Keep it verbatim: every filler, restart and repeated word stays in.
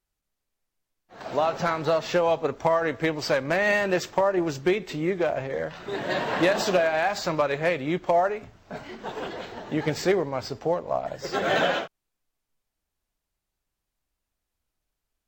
A lot of times I'll show up at a party and people say, man, this party was beat till you got here. Yesterday I asked somebody, hey, do you party? You can see where my support lies.